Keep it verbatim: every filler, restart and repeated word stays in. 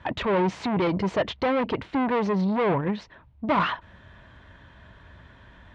A toy suited to such delicate fingers as yours? Bah!